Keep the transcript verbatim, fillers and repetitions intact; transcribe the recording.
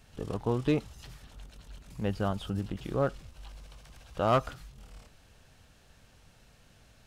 დევაგოლდი. მე ძალიან ცუდი ბიჭი ვარ. так.